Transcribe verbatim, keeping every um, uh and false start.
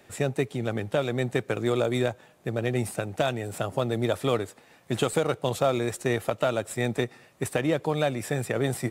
Paciente quien lamentablemente perdió la vida de manera instantánea en San Juan de Miraflores. El chofer responsable de este fatal accidente estaría con la licencia vencida.